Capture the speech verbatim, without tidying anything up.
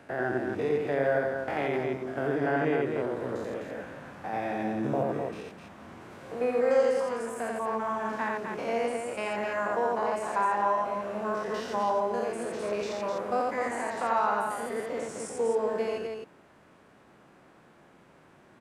and daycare, and everything I need for daycare, and mortgage. We really just want to spend more on time kids and their whole lifestyle in a more traditional living situation where both parents have jobs, and their kids to school, and they